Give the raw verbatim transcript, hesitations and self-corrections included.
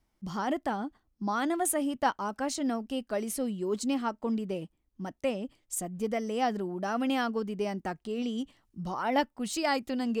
ಭಾರತ ಮಾನವಸಹಿತ ಆಕಾಶನೌಕೆ ಕಳಿಸೋ ಯೋಜ್ನೆ ಹಾಕ್ಕೊಂಡಿದೆ ಮತ್ತೆ ಸದ್ಯದಲ್ಲೇ ಅದ್ರ್ ಉಡಾವಣೆ ಆಗೋದಿದೆ ಅಂತ ಕೇಳಿ ಭಾಳ ಖುಷಿ ಆಯ್ತು ನಂಗೆ.